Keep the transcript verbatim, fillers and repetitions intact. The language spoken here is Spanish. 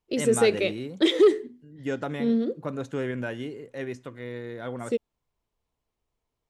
Y en se Madrid, seque. Yo también, Ujú. cuando estuve viviendo allí, he visto que alguna vez Sí.